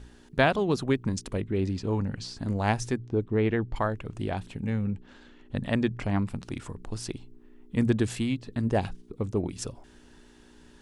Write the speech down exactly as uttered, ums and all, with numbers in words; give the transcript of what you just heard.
Battle was witnessed by Gracie's owners and lasted the greater part of the afternoon and ended triumphantly for Pussy in the defeat and death of the weasel.